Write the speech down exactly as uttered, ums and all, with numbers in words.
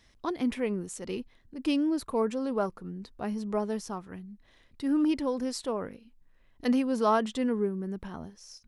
On entering the city, the king was cordially welcomed by his brother sovereign, to whom he told his story, and he was lodged in a room in the palace.